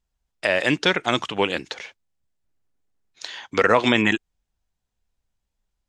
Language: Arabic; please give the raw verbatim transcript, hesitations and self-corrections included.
آه انتر، انا كنت بقول انتر. بالرغم ان ال...